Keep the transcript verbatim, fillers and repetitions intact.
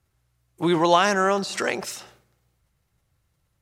We rely on our own strength.